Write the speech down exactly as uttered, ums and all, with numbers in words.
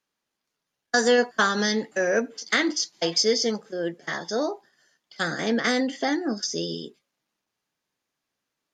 Other common herbs and spices include basil, thyme, and fennel seed.